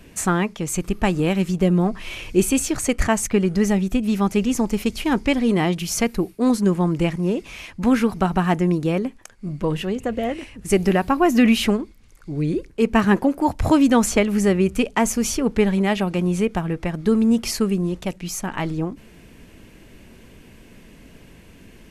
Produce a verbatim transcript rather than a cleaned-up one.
cinq, c'était pas hier évidemment, et c'est sur ces traces que les deux invités de Vivante Église ont effectué un pèlerinage du sept au onze novembre dernier. Bonjour Barbara de Miguel. Bonjour Isabelle. Vous êtes de la paroisse de Luchon. Oui. Et par un concours providentiel, vous avez été associé au pèlerinage organisé par le père Dominique Sauvigné, capucin à Lyon.